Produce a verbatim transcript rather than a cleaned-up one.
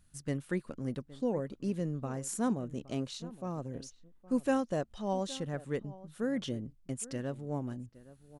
has been frequently deplored even by some of the ancient fathers, who felt that Paul should have written virgin instead of woman.